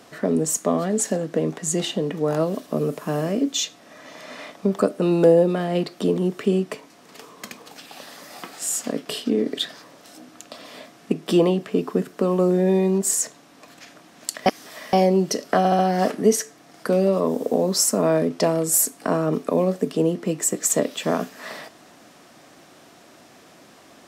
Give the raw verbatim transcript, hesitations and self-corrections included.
from the spine, so they've been positioned well on the page. We've got the mermaid guinea pig. So cute. The guinea pig with balloons. And uh, this girl also does um, all of the guinea pigs, et cetera.